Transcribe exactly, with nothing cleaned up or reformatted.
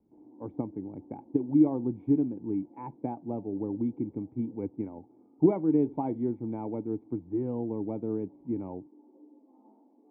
or something like that, that we are legitimately at that level where we can compete with, you know, whoever it is five years from now, whether it's Brazil or whether it's, you know,